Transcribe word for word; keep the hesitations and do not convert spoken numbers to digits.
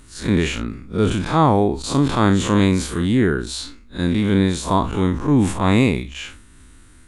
condition. The towel sometimes remains for years, and even is thought to improve by age.